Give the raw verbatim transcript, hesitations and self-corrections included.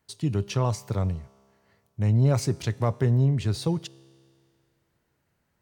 do čela strany. Není asi překvapením, že současně